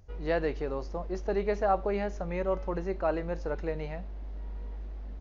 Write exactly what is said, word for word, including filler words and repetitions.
यह देखिए दोस्तों, इस तरीके से आपको यह समीर और थोड़ी सी काली मिर्च रख लेनी है।